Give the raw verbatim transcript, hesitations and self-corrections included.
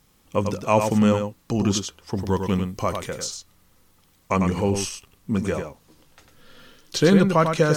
of the Alpha Male Buddhist from Brooklyn podcast. I'm your host, Miguel. Today in the podcast,